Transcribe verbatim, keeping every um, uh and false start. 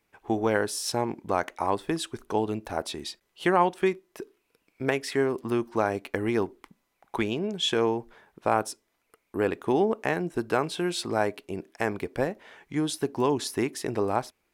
who wears some black outfits with golden touches. Her outfit makes her look like a real queen, so that's really cool. And the dancers, like in M G P, use the glow sticks in the last